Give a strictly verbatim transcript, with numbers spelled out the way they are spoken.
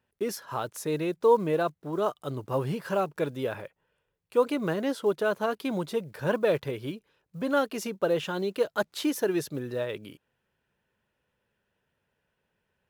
इस हादसे ने तो मेरा पूरा अनुभव ही खराब कर दिया है क्योंकि मैंने सोचा था कि मुझे घर बैठे ही बिना किसी परेशानी के अच्छी सर्विस मिल जाएगी।